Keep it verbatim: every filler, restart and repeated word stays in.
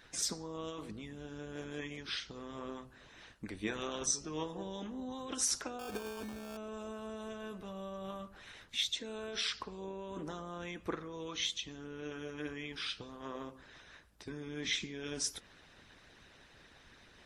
Sławniejsza gwiazdo morska do nieba, ścieżko najprościejsza, Tyś jest